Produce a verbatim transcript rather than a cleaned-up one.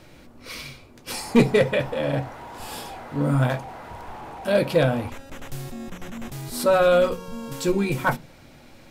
Right. Okay. So, do we have